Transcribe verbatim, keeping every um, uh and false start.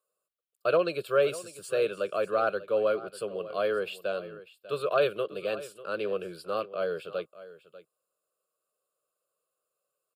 I don't think it's racist think it's to say that, like, I'd rather like, go I'd out with someone out Irish with someone than... Irish does I have nothing against anyone who's not Irish. I'd like...